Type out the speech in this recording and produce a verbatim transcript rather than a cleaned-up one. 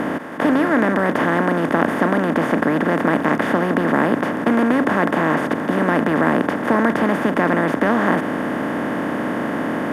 Can you remember a time when you thought someone you disagreed with might actually be right? In the new podcast, You Might Be Right, former Tennessee Governors Bill Huss